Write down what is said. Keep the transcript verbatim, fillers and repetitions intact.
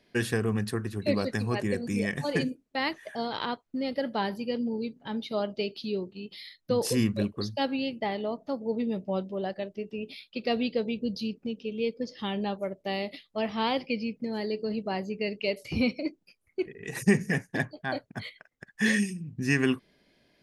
तो शहरों में छोटी छोटी छोटी बातें छोटी होती बातें रहती होती है, और हैं। इनफैक्ट आपने अगर बाजीगर मूवी आई एम श्योर देखी होगी, तो जी उसमें बिल्कुल। उसका भी एक डायलॉग था, वो भी मैं बहुत बोला करती थी कि कभी कभी कुछ जीतने के लिए कुछ हारना पड़ता है, और हार के जीतने वाले को ही बाजीगर कहते हैं। जी बिल्कुल।